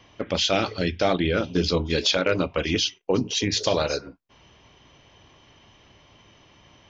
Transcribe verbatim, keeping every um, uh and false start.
passar a Itàlia des d'on viatjaren a París on s'instal·laren.